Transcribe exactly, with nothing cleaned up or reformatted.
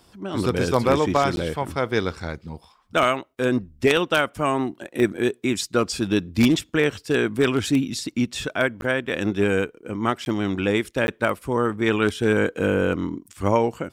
Dus dat is dan wel op basis van vrijwilligheid nog? Nou, een deel daarvan is dat ze de dienstplicht uh, willen ze iets, iets uitbreiden en de uh, maximumleeftijd daarvoor willen ze um, verhogen.